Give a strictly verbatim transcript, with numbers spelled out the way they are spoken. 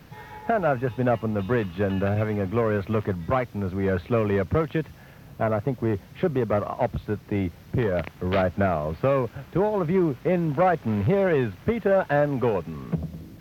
And I've just been up on the bridge and uh, having a glorious look at Brighton as we uh, slowly approach it. And I think we should be about opposite the pier right now. So to all of you in Brighton, here is Peter and Gordon.